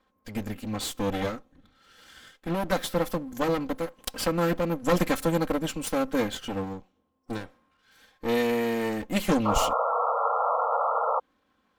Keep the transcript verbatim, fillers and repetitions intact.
την κεντρική μας ιστορία. Και λέω εντάξει, τώρα αυτό που βάλαμε μετά, σαν να είπανε βάλτε και αυτό για να κρατήσουμε τους θεατές, ξέρω εγώ. Ναι. Ε, είχε όμως